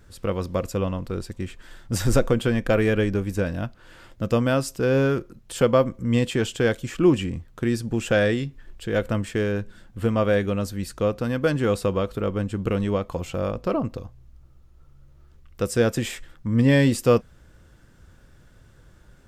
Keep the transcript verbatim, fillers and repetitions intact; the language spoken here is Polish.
sprawa z Barceloną to jest jakieś zakończenie kariery i do widzenia. Natomiast y, trzeba mieć jeszcze jakichś ludzi. Chris Boucher, czy jak tam się wymawia jego nazwisko, to nie będzie osoba, która będzie broniła kosza Toronto. Tacy jacyś mniej istotni.